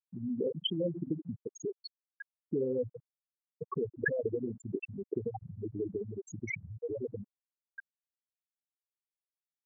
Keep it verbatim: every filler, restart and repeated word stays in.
eventually the emphasis. So, of course, we have an exhibition, we have an exhibition,